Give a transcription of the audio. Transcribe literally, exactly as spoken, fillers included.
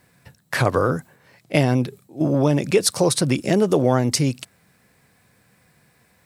cover. And when it gets close to the end of the warranty,